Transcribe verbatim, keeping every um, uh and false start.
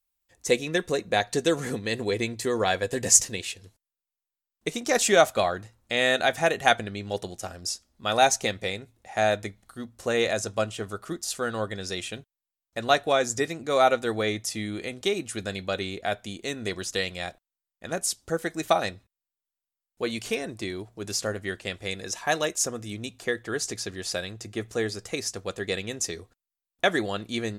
taking their plate back to their room and waiting to arrive at their destination. It can catch you off guard, and I've had it happen to me multiple times. My last campaign had the group play as a bunch of recruits for an organization, and likewise didn't go out of their way to engage with anybody at the inn they were staying at, and that's perfectly fine. What you can do with the start of your campaign is highlight some of the unique characteristics of your setting to give players a taste of what they're getting into. Everyone, even